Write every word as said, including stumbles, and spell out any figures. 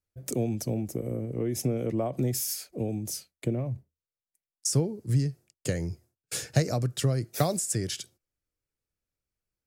und, und äh, unseren Erlebnissen und genau. So wie Gang. Hey, aber Troy, ganz zuerst,